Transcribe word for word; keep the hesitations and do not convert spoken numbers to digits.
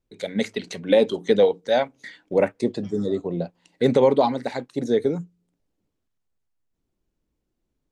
كنكت الكابلات وكده وبتاع، وركبت الدنيا دي كلها. انت برضو عملت حاجات كتير زي كده؟